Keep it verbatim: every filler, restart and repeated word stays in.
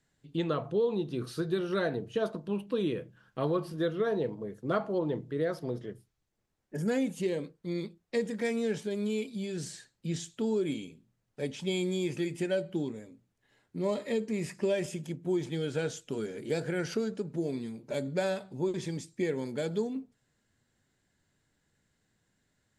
и наполнить их содержанием. Часто пустые, а вот содержанием мы их наполним, переосмыслив. Знаете, это, конечно, не из истории, точнее, не из литературы, но это из классики позднего застоя. Я хорошо это помню, когда в восемьдесят первом году